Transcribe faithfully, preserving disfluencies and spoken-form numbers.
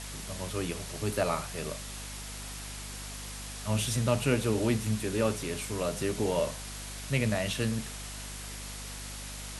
然后说以后不会再拉黑了。然后事情到这儿就我已经觉得要结束了，结果那个男生